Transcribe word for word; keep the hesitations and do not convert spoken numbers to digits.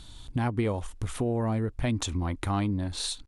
Now be off, before I repent of my kindness.